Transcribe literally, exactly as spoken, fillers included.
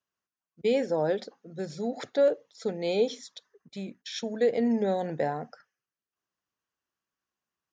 Besold besuchte zunächst die Schule in Nürnberg.